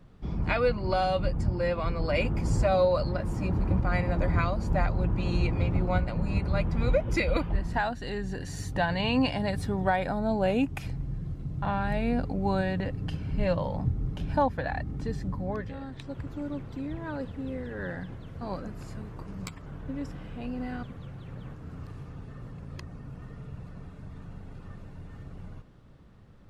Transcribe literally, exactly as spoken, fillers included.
I would love to live on the lake, so let's see if we can find another house that would be maybe one that we'd like to move into. This house is stunning and it's right on the lake. I would kill, kill for that. Just gorgeous. Gosh, look at the little deer out here. Oh, that's so cool. They're just hanging out.